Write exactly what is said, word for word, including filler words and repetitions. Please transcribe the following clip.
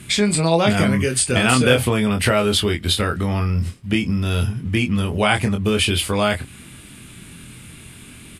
and all that um, kind of good stuff. And I'm so. definitely going to try this week to start going beating the beating the whacking the bushes for lack of